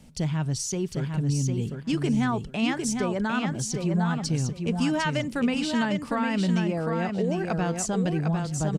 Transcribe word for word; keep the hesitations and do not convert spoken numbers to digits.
to have a safer to have community. A safer you can help and you can stay help anonymous if you want to. If you, if you have information if you have on information crime in the area or about somebody wanted by the